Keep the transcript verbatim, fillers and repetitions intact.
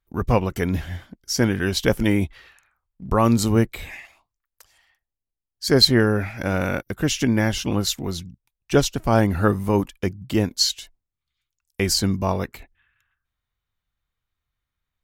Republican Senator Stephanie Brunswick says here, uh, a Christian nationalist was justifying her vote against a symbolic